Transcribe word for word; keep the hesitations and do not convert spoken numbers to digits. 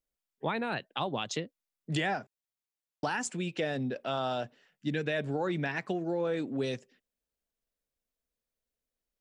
Why not? I'll watch it. Yeah. Last weekend, uh, you know, they had Rory McIlroy with